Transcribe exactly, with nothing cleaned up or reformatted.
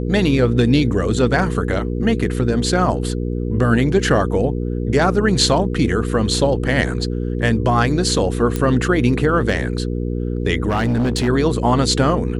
Many of the Negroes of Africa make it for themselves, burning the charcoal, gathering saltpeter from salt pans, and buying the sulfur from trading caravans. They grind the materials on a stone,